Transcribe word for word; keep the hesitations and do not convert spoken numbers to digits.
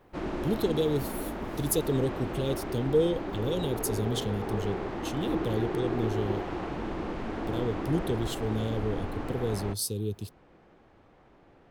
Pluto objavil v tridsiatom roku Clyde Tombaugh a Leonard sa zamýšľa nad tým, že či nie je pravdepodobné, že práve Pluto vyšlo najavo ako prvé zo série tých